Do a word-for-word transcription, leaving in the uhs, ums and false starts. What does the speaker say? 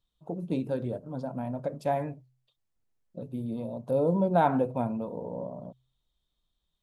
Cũng tùy thời điểm mà dạo này nó cạnh tranh. Bởi vì tớ mới làm được khoảng độ